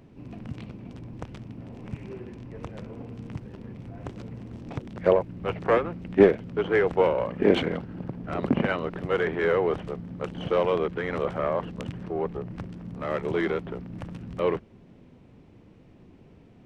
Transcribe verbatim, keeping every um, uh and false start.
Hello? Mister President? Yes. This is Hill Bard. Yes, Hill. I'm the chairman of the committee here with Mister Seller, the dean of the House, Mister Ford, the minority leader, to notify